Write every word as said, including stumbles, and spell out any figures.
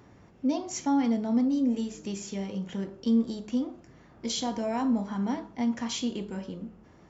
Names found in the nominees' list This Year include Ying E Ding Isadhora Mohamed and Khalil Ibrahim